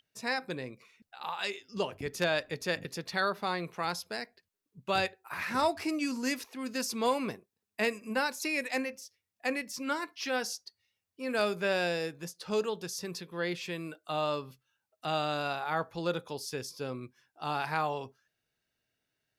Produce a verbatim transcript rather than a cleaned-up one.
it's happening. I look, it's a it's a it's a terrifying prospect, but how can you live through this moment and not see it? And it's and it's not just, you know, the this total disintegration of uh, our political system, uh, how